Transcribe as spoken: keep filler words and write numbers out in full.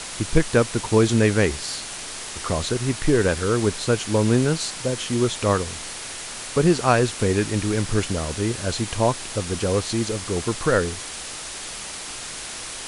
He picked up the cloisonné vase. Across it he peered at her with such loneliness that she was startled. But his eyes faded into impersonality as he talked of the jealousies of Gopher Prairie.